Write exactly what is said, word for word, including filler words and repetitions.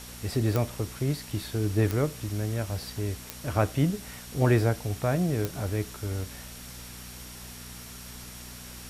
Et c'est des entreprises qui se développent d'une manière assez rapide. On les accompagne avec euh,